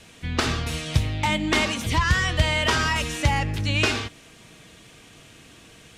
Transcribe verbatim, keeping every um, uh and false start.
And maybe it's time that I accept it.